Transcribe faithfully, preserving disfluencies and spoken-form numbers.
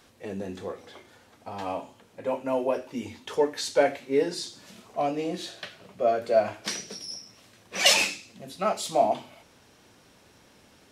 and then torqued. Uh, I don't know what the torque spec is on these, but uh, it's not small.